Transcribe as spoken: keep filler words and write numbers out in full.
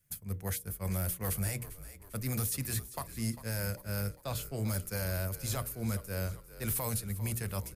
van de borsten van uh, Floor van Heek. Dat iemand dat ziet, dus ik pak die uh, uh, tas vol met, uh, of die zak vol met uh, telefoons en ik mieter dat